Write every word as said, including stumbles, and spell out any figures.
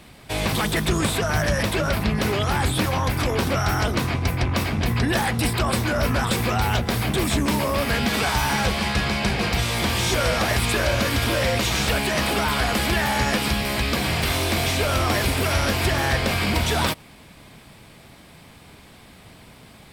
Traquer tout seul est devenu le rassurant combat. La distance ne marche pas, toujours au même pas. Je rêve d'une brique jetée par la fenêtre. Je rêve peut-être mon cœur.